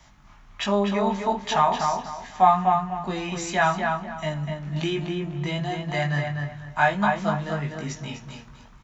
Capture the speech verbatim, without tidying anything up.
周游复朝，方Kui Xiang, and Lim Denan Denan. I'm not familiar with this name.